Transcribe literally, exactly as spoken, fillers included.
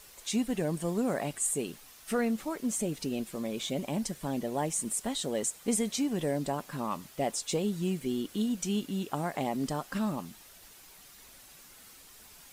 Juvederm Volure X C. For important safety information and to find a licensed specialist, visit Juvederm dot com. That's J U V E D E R M dot com.